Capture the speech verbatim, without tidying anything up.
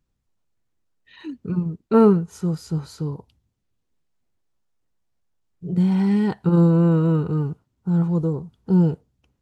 うん、うん、そうそうそう。ねえ、うんうんうんうん。なるほど。うん。